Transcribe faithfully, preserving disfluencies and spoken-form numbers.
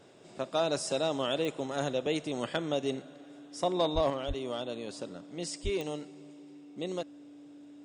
فقال: السلام عليكم أهل بيت محمد صلى الله عليه وعلى آله وسلم. مسكين من